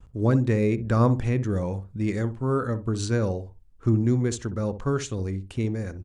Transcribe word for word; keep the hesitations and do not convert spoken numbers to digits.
One day, Dom Pedro, the Emperor of Brazil, who knew Mister Bell personally, came in.